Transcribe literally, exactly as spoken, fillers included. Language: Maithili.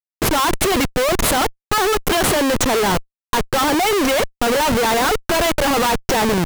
स्वास्थ्य रिपोर्ट सब बहुत प्रसन्न छला आ कहलनि जे हमरा व्यायाम करैत रहबाक चाही।